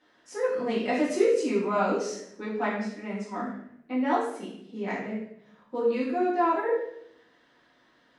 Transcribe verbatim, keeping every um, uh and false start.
Certainly, if it suits you most, replied Mister Dinsmore. And Elsie, he added, will you go, daughter?